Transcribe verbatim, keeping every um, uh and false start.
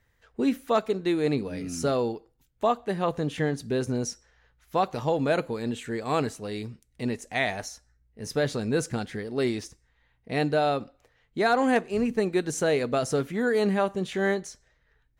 We fucking do anyway. Mm. So fuck the health insurance business. Fuck the whole medical industry, honestly, in its ass, especially in this country at least. And uh, yeah, I don't have anything good to say about. So if you're in health insurance,